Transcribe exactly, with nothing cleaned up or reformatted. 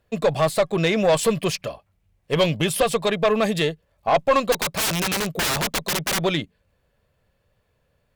ଭାଷାକୁ ନେଇ ମୁଁ ଅସନ୍ତୁଷ୍ଟ ଏବଂ ବିଶ୍ୱାସ କରିପାରୁନାହିଁ ଯେ ଆପଣଙ୍କ କଥା ଅନ୍ୟମାନଙ୍କୁ ଆହତ କରିପାରେ ବୋଲି